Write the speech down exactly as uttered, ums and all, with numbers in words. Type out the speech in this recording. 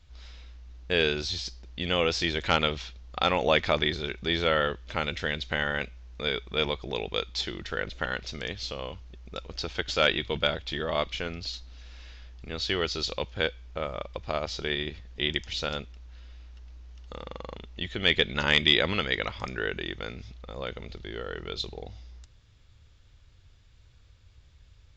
is you notice these are kind of, I don't like how these are, these are kind of transparent. They, they look a little bit too transparent to me. So that, to fix that, you go back to your options, and you'll see where it says opa uh, opacity eighty percent. Um, you can make it ninety. I'm going to make it one hundred even. I like them to be very visible.